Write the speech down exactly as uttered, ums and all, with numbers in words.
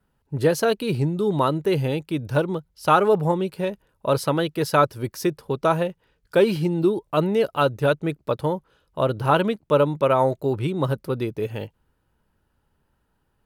जैसा कि हिंदू मानते हैं कि धर्म सार्वभौमिक है और समय के साथ विकसित होता है, कई हिंदू अन्य आध्यात्मिक पथों और धार्मिक परंपराओं को भी महत्व देते हैं।